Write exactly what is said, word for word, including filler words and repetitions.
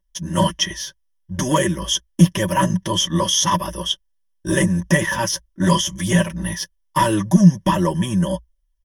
noches, duelos y quebrantos los sábados, lentejas los viernes, algún palomino